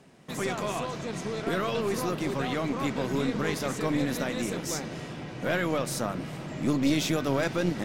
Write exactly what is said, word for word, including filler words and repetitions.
For your cause. We're always looking for young people who embrace our communist ideals. Very well, son. You'll be issued a weapon